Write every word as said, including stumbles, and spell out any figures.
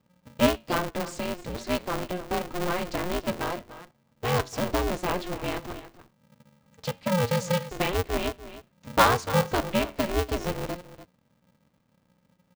ایک کاؤنٹر سے دوسرے کاؤنٹر پر گھمائے جانے کے بعد میں افسردہ مزاج ہو گیا تھا، جبکہ مجھے صرف بینک میں پاسپورٹ اپڈیٹ کرنے کی ضرورت